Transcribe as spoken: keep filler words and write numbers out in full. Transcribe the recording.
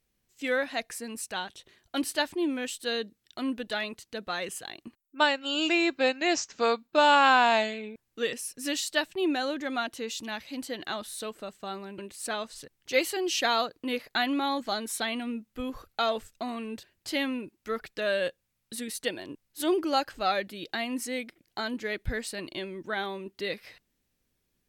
für Hexenstadt und Stephanie möchte unbedingt dabei sein. Mein Leben ist vorbei. Liz, sich Stephanie melodramatisch nach hinten aufs Sofa fallen und saufen. Jason schaut nicht einmal von seinem Buch auf und Tim brauchte zu stimmen. Zum Glück war die einzige andere Person im Raum, die